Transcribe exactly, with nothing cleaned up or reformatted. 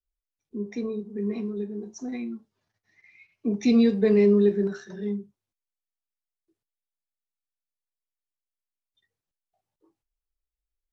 אינטימיות בינינו לבין עצמנו, אינטימיות בינינו לבין אחרים.